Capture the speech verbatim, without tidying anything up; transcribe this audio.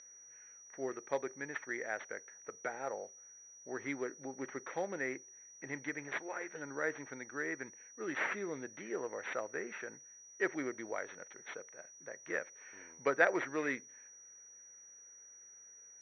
for the public ministry aspect, the battle, where he would, which would culminate in him giving his life and then rising from the grave and really sealing the deal of our salvation, if we would be wise enough to accept that that gift. Mm. But that was really